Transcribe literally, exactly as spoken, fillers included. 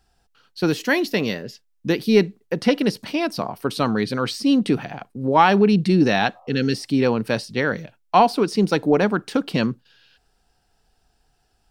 So the strange thing is that he had, had taken his pants off for some reason, or seemed to have. Why would he do that in a mosquito-infested area? Also, it seems like whatever took him